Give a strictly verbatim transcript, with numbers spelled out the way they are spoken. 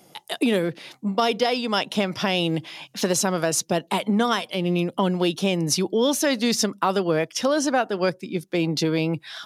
you know, by day you might campaign for the some of us, but at night and in, on weekends you also do some other work. Tell us about the work that you've been doing